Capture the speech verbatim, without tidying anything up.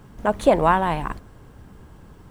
แล้วเขียนว่าอะไรอ่ะ